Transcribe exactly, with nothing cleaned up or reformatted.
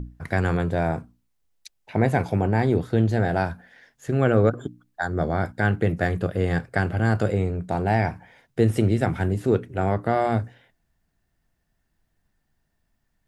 กันอะมันจะทำให้สังคมมันน่าอยู่ขึ้นใช่ไหมล่ะซึ่งว่าเราก็คิดเหมือนกันแบบว่าการเปลี่ยนแปลงตัวเองอะการพัฒนาตัวเองตอนแรกอะเป็นสิ่งที่สำคัญที่สุดแล้วก็